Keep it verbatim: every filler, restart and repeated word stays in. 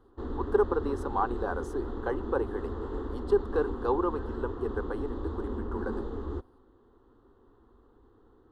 உத்தரப்பிரதேச மாநில அரசு கழிப்பறைகளை இஜ்ஜத்கர் கௌரவ இல்லம் என்ற பெயரிட்டு குறிப்பிட்டுள்ளது.